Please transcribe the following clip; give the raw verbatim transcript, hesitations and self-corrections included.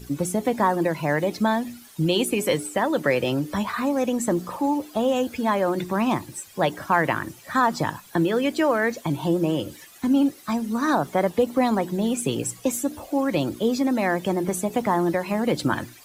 Pacific Islander Heritage Month, Macy's is celebrating by highlighting some cool A A P I-owned brands like Cardon, Kaja, Amelia George, and Hey Mave. I mean, I love that a big brand like Macy's is supporting Asian American and Pacific Islander Heritage Month.